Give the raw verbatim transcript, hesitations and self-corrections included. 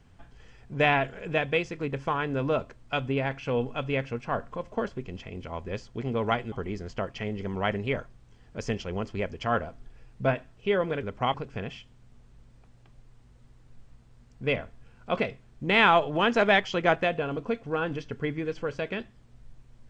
that that basically define the look of the actual of the actual chart. Of course we can change all this. We can go right in the properties and start changing them right in here, essentially, once we have the chart up. But here I'm going to the prop, click finish. There. Okay, now once I've actually got that done, I'm going to click run just to preview this for a second.